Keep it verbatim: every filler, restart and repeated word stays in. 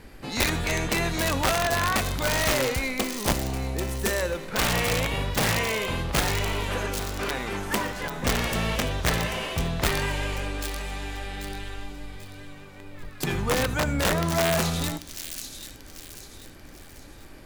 You can give me what I crave instead of pain, pain, pain, pain. To every mirror she